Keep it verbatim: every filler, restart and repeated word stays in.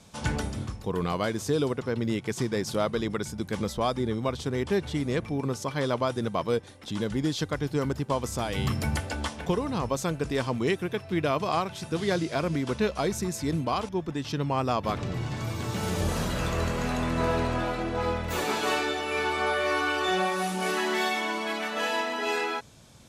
Corona වෛරසය ලොවට පැමිණියේ කෙසේදැයි සොයා බැලීමට සිදු කරන ස්වාධීන විමර්ශනයට චීනය පූර්ණ සහාය ලබා දෙන බව චීන විදේශ කටයුතු ඇමති පවසයි. කොරෝනා වසංගතය හමුවේ ක්‍රිකට් ක්‍රීඩාව ආරක්ෂිතව යළි ඇරඹීමට ආයි සී සීෙන් මාර්ගෝපදේශන මාලාවක්.